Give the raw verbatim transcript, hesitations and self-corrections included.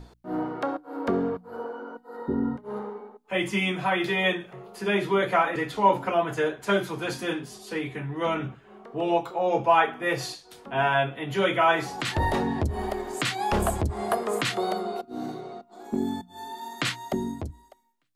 Hey team, how you doing? Today's workout is a twelve kilometer total distance, so you can run, walk or bike this. Um, enjoy guys.